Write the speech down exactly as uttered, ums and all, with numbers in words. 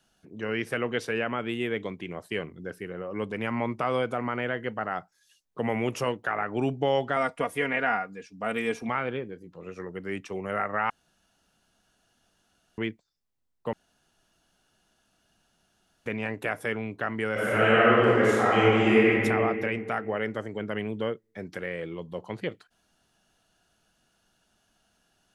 Yo hice lo que se llama D J de continuación, es decir, lo, lo tenían montado de tal manera que para, como mucho, cada grupo, cada actuación era de su padre y de su madre, es decir, pues eso es lo que te he dicho, uno era rap, tenían que hacer un cambio de y echaba treinta, cuarenta, cincuenta minutos entre los dos conciertos.